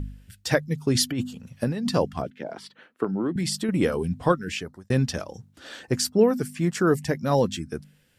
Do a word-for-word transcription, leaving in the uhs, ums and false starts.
Technically Speaking, an Intel podcast from Ruby Studio in partnership with Intel. Explore the future of technology that